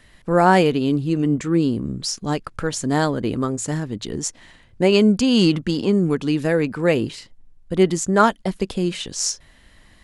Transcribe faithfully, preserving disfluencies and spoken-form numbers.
Variety in human dreams, like personality among savages, may indeed be inwardly very great, but it is not efficacious.